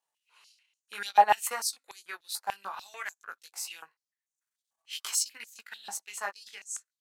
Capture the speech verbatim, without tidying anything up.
y me balancea su cuello buscando ahora protección. ¿Y qué significan las pesadillas?